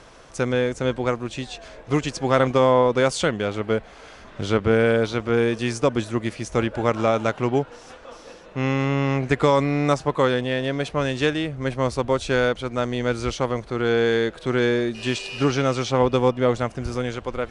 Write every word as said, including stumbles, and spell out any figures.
Chcemy, chcemy puchar wrócić, wrócić z pucharem do, do Jastrzębia, żeby, żeby, żeby gdzieś zdobyć drugi w historii puchar dla, dla klubu. Mm, tylko na spokojnie, nie, nie myślmy o niedzieli, myślmy o sobocie, przed nami mecz z Rzeszowem, który, który gdzieś drużyna z Rzeszowa udowodniła już nam w tym sezonie, że potrafi